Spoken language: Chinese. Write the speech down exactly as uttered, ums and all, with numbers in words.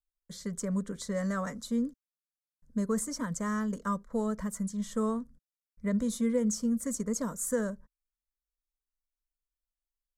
我是节目主持人廖婉君。美国思想家李奥波他曾经说，人必须认清自己的角色，